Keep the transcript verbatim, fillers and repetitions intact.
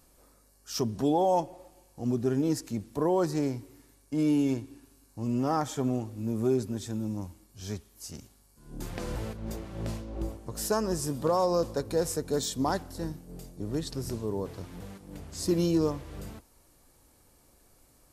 щоб було у модерністській прозі і у нашому невизначеному житті. Оксана зібрала таке-сяке шмаття і вийшла за ворота. Сіріло.